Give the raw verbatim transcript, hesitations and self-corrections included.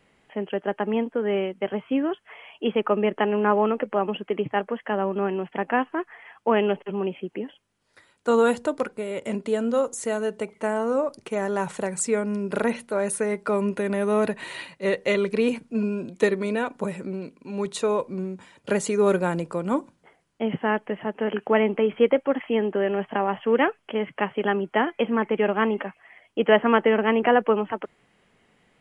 centro de tratamiento de, de residuos y se conviertan en un abono que podamos utilizar pues cada uno en nuestra casa o en nuestros municipios. Todo esto porque entiendo se ha detectado que a la fracción resto, a ese contenedor, el, el gris, mm, termina pues mucho mm, residuo orgánico, ¿no? Exacto, exacto. El cuarenta y siete por ciento de nuestra basura, que es casi la mitad, es materia orgánica. Y toda esa materia orgánica la podemos aprovechar